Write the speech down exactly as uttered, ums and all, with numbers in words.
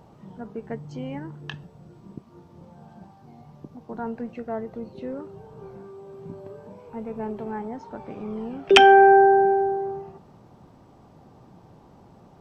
lebih kecil, ukuran tujuh kali tujuh, ada gantungannya seperti ini.